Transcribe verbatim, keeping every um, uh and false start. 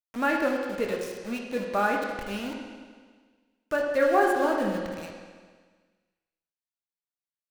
My goat bid a sweet goodbye to pain, but there was love in the pain.